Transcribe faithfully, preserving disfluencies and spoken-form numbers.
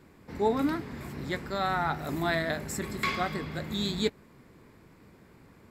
яка має сертифікати і є